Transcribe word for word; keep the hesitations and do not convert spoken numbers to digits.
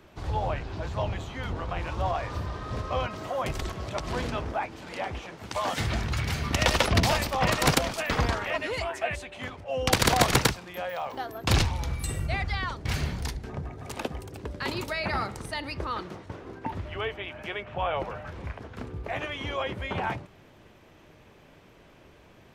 deploy as long as you remain alive. Earn points to bring them back to the action faster. Execute all targets in the A O. They're down. I need radar. Send recon. U A V beginning flyover. Enemy U A V active.